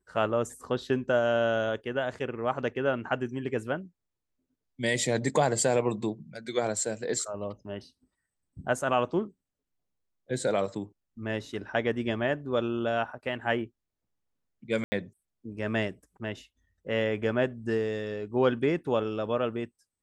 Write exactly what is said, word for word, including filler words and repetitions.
خلاص خش انت كده اخر واحدة كده نحدد مين اللي كسبان. ماشي، هديك واحده سهله برضو، هديك واحده سهله. اسال. خلاص ماشي. اسأل على طول. اسال على طول. ماشي، الحاجة دي جماد ولا كائن حي؟ جماد. جماد ماشي. آه، جماد، آه، جوه البيت ولا بره البيت؟